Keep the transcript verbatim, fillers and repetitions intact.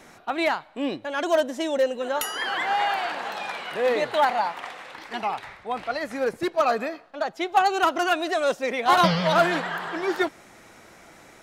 அப்படியா நடுக்கோட திசை விடு எனக்கு கொஞ்சம் எடுத்து வர்றா ஏண்டா உன் தலைய சீவர சீப்பாடா இது ஏண்டா சீப்பானது அப்புறம் தான் மியூசியம் வச்சிருக்கீங்க மியூசியம்